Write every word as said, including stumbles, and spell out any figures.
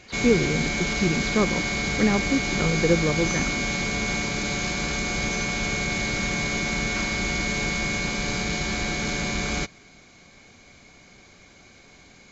Steely and the preceding struggle were now posted on a bit of level ground.